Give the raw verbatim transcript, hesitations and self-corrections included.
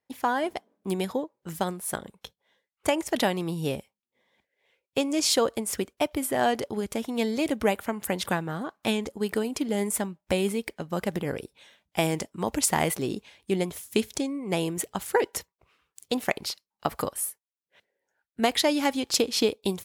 five, numéro vingt-cinq. Thanks for joining me here. In this short and sweet episode, we're taking a little break from French grammar and we're going to learn some basic vocabulary. And more precisely, you learn fifteen names of fruit. In French, of course. Make sure you have your cheat sheet in